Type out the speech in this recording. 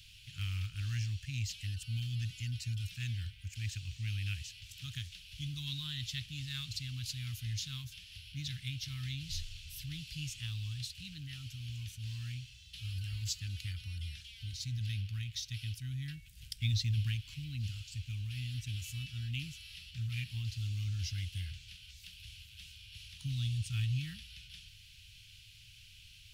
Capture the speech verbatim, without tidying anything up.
uh, an original piece, and it's molded into the fender, which makes it look really nice. Okay, you can go online and check these out and see how much they are for yourself. These are H R Es, three-piece alloys, even down to the little Ferrari uh, valve stem cap on here. You can see the big brakes sticking through here. You can see the brake cooling ducts that go right in through the front underneath and right onto the rotors right there. Cooling inside here.